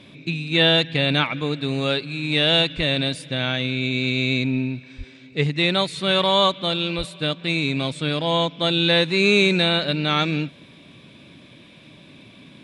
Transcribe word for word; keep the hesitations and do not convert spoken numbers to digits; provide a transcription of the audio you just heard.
إياك نعبد وإياك نستعين اهدنا الصراط المستقيم صراط الذين أنعمت